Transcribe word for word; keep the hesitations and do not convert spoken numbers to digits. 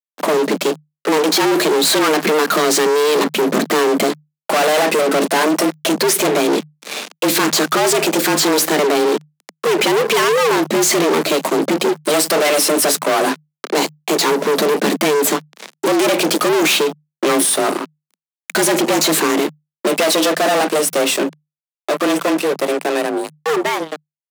Compiti. Ma diciamo che non sono la prima cosa né la più importante. Qual è la più importante? Che tu stia bene e faccia cose che ti facciano stare bene. Poi piano piano penseremo anche ai compiti. Io sto bene senza scuola. Beh, è già un punto di partenza. Vuol dire che ti conosci? Non so. Cosa ti piace fare? Mi piace giocare alla PlayStation. Ho con il computer in camera mia. Ah, bello.